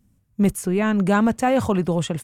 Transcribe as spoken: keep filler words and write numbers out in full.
מצוין, גם אתה יכול לדרוש אלפי